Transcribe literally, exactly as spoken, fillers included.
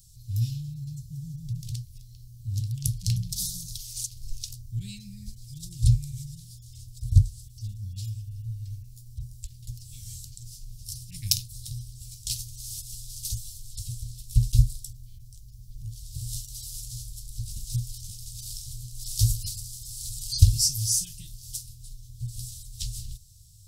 This is the second